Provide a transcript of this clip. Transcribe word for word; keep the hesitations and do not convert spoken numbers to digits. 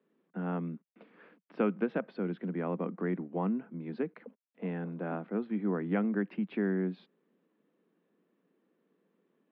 Um, so this episode is going to be all about grade one music. And uh, for those of you who are younger teachers,